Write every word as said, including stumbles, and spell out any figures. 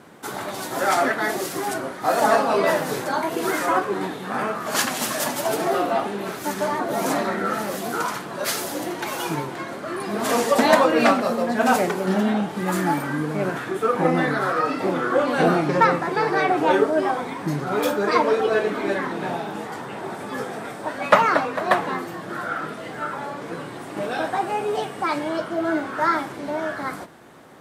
Papa jadi tanya itu mana?